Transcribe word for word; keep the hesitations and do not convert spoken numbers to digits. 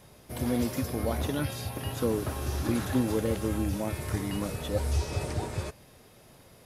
Too many people watching us, so we do whatever we want pretty much. Yeah.